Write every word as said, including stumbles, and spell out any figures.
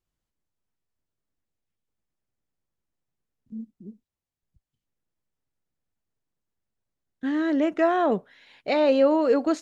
Ah, legal. É, eu, eu